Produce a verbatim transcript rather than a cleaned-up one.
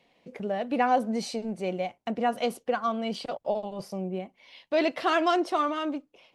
biraz düşünceli, biraz espri anlayışı olsun diye. Böyle karman çorman bir